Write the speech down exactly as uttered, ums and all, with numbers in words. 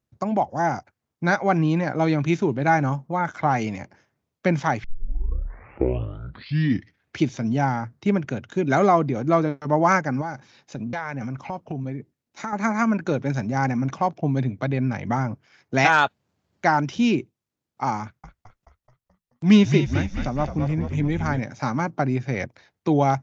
ต้องบอกว่า ณ วันนี้เนี่ย เรายังพิสูจน์ไม่ได้เนาะว่าใครเนี่ยเป็นฝ่าย ที่ผิดสัญญาที่มันเกิดขึ้น แล้วเรา เดี๋ยวเราจะมาว่ากันว่า สัญญาเนี่ยมันครอบคลุมไป ถ้า ถ้า ถ้ามันเกิดเป็นสัญญาเนี่ย มันครอบคลุมไปถึงประเด็นไหนบ้าง และ ครับ การที่ อ่า มีสิทธิ์ไหมสำหรับคุณพิม พิมพ์ริพายเนี่ย สามารถปฏิเสธตัว